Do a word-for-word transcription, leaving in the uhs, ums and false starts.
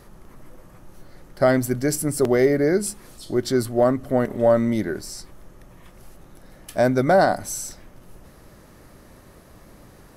times the distance away it is, which is one point one meters. And the mass